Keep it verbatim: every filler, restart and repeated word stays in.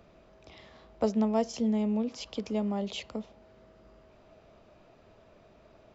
познавательные мультики для мальчиков